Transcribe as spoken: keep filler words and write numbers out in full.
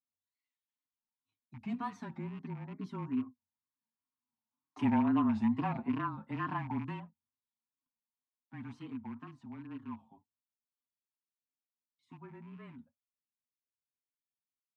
¿Y qué pasa? Que en el primer episodio quedaba nada más entrar, era, era rango B, pero sí, el portal se vuelve rojo. Sube de nivel